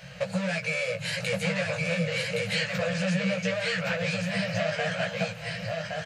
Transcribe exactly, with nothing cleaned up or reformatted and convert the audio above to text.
locura que, que tiene que, por eso se lo lleva el